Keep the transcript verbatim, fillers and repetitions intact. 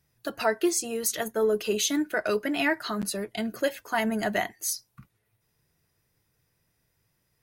The park is used as the location for open-air concert and cliff climbing events.